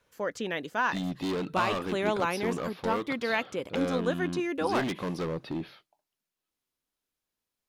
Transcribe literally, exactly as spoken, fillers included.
fourteen ninety-five. Buy clear aligners are doctor-directed and delivered to your door. Semi-konservativ.